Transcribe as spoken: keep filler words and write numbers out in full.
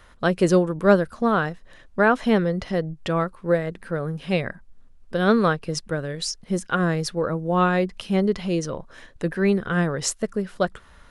Like his older brother Clive, Ralph Hammond had dark red curling hair. But unlike his brothers, his eyes were a wide, candid hazel, the green iris thickly flecked